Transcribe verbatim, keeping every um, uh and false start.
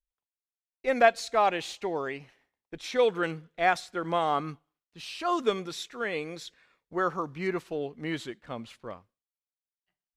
In that Scottish story, the children ask their mom to show them the strings where her beautiful music comes from.